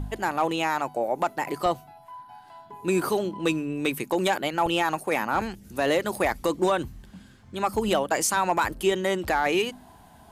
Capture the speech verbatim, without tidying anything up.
biết là Launia nó có bật lại được không. Mình không mình mình phải công nhận đấy, Launia nó khỏe lắm, về lết nó khỏe cực luôn. Nhưng mà không hiểu tại sao mà bạn Kiên lên cái